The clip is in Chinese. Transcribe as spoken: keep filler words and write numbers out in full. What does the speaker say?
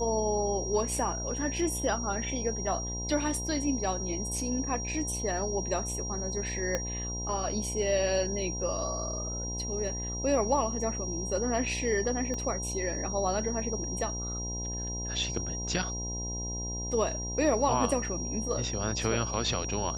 哦，我想他之前好像是一个比较，就是他最近比较年轻。他之前我比较喜欢的就是，呃，一些那个球员，我有点忘了他叫什么名字，但他是但他是土耳其人，然后完了之后他是个门将。他是一个门将。对，我有点忘了他哇，叫什么名字。你喜欢的球员好小众啊！